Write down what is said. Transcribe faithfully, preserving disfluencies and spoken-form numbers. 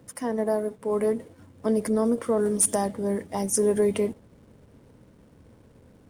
Canada reported on economic problems that were exacerbated